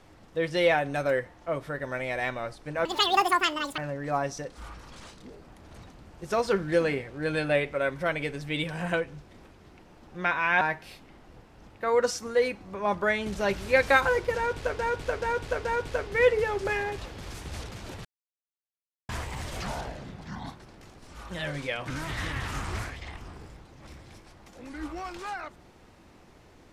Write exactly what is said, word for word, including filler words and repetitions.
There's a uh, another. Oh frick! I'm running out of ammo. It's been. I've been trying to reload this whole time, and then I just finally realized it. It's also really, really late, but I'm trying to get this video out. My back. Go to sleep, but my brain's like, you gotta get out the, out the, out the, out the video, man. There we go. Only one left.